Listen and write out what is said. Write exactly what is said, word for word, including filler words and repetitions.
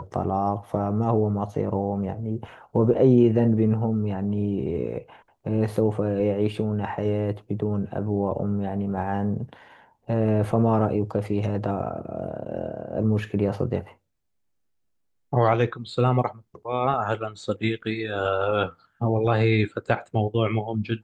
الطلاق، فما هو مصيرهم يعني؟ وبأي ذنب هم يعني آه، سوف يعيشون حياة بدون أب وأم يعني معا؟ آه، فما رأيك في هذا آه، المشكل يا صديقي؟ وعليكم السلام ورحمة الله. أهلا صديقي. آه والله فتحت موضوع مهم جدا.